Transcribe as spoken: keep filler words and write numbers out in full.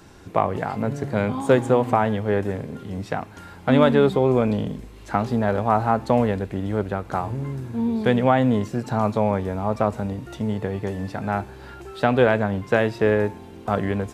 龅牙，那这可能所以之后发音也会有点影响。那另外就是说，如果你长期以来的话，它中耳炎的比例会比较高，嗯，所以你万一你是常常中耳炎，然后造成你听力的一个影响，那相对来讲你在一些啊语言的